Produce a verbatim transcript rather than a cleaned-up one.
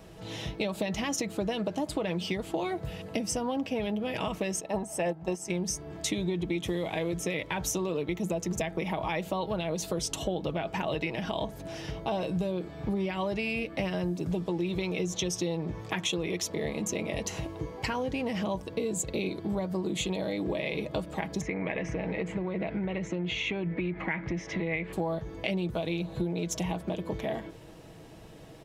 you know, fantastic for them, but that's what I'm here for. If someone came into my office and said, this seems too good to be true, I would say absolutely, because that's exactly how I felt when I was first told about Paladina Health. Uh, the reality and the believing is just in actually experiencing it. Paladina Health is a revolutionary way of practicing medicine. It's the way that medicine should be practiced today for anybody who needs to have medical care.